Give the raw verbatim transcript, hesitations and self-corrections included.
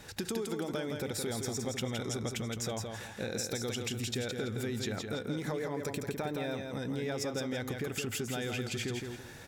Tytuły wyglądają interesująco, zobaczymy, zobaczymy co z tego rzeczywiście wyjdzie. Michał, ja mam takie pytanie, nie ja zadałem jako pierwszy, przyznaję, że dzisiaj